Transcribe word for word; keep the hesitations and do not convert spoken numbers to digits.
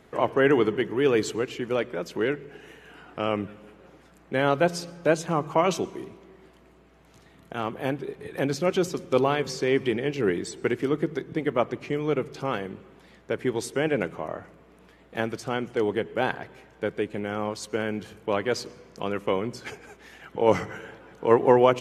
operator with a big relay switch. You'd be like, that's weird. Um, now, that's, that's how cars will be. Um, and, and it's not just the lives saved in injuries, but if you look at the, think about the cumulative time that people spend in a car and the time that they will get back, that they can now spend, well, I guess on their phones or, or, or watch